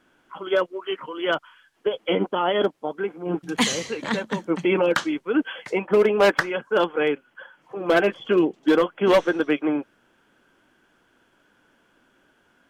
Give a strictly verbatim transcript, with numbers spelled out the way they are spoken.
Khuliya, muh ki khuliya. The entire public means this time, except for fifteen odd people, including my three other friends, who managed to, you know, queue up in the beginning.